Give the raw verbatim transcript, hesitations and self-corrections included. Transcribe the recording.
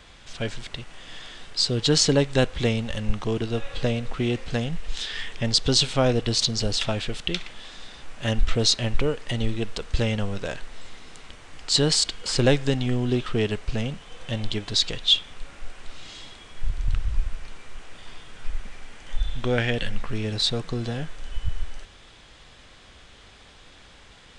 five fifty. So just select that plane and go to the plane, create plane, and specify the distance as five fifty and press enter, and you get the plane over there. Just select the newly created plane and give the sketch. Go ahead and create a circle there.